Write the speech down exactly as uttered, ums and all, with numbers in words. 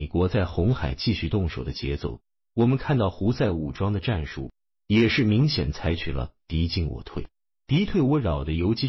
美国在红海继续动手的节奏，我们看到胡塞武装的战术也是明显采取了敌进我退、敌退我扰的游击